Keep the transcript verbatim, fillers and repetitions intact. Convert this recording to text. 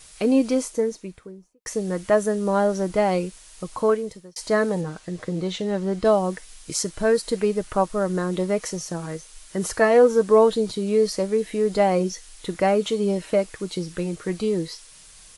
Any distance between six and a dozen miles a day, according to the stamina and condition of the dog, is supposed to be the proper amount of exercise, and scales are brought into use every few days to gauge the effect which is being produced.